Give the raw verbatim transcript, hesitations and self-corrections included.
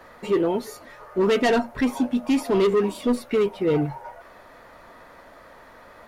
violence aurait alors précipité son évolution spirituelle.